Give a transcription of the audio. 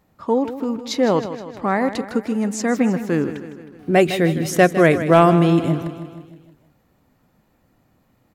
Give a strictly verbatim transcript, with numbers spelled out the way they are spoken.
Cold food chilled prior to cooking and serving the food. Make sure you separate raw meat and